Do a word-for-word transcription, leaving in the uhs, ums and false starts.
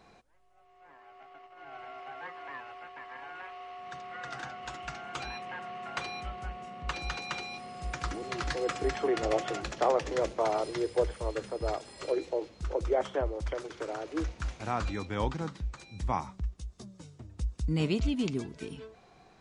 Prišli na vašim talasima, pa nije potrebno da sada objašnjamo o čemu se radi. Radio Beograd dva. Nevidljivi ljudi.